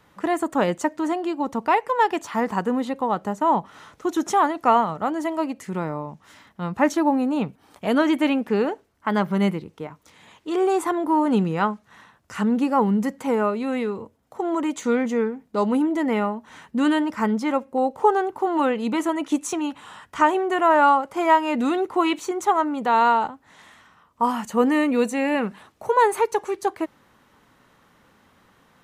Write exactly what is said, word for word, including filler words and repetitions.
그래서 더 애착도 생기고 더 깔끔하게 잘 다듬으실 것 같아서 더 좋지 않을까라는 생각이 들어요. 팔칠공이 님, 에너지 드링크 하나 보내드릴게요. 일이삼구 님이요. 감기가 온 듯해요. 유유. 콧물이 줄줄 너무 힘드네요. 눈은 간지럽고 코는 콧물, 입에서는 기침이 다 힘들어요. 태양의 눈, 코, 입 신청합니다. 아, 저는 요즘 코만 살짝 훌쩍해